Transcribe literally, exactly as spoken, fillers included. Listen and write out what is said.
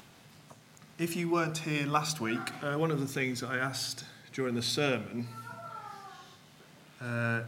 If you weren't here last week, uh, one of the things I asked during the sermon uh,